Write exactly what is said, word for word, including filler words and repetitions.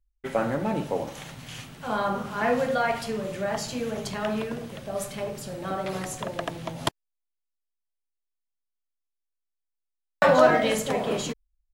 refund their money for. Um, I would like to address you and tell you that those tapes are not in my store anymore. Water District issue.